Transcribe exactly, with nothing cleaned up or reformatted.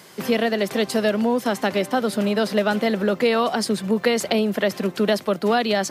El cierre del estrecho de Hormuz hasta que Estados Unidos levante el bloqueo a sus buques e infraestructuras portuarias.